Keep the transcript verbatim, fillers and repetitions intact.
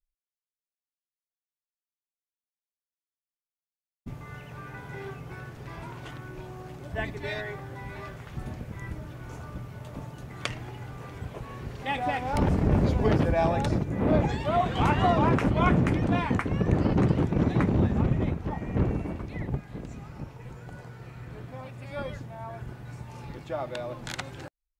Secondary. Check, check. Squeeze it, Alex. Box, box, box, get back. Good job, Alex.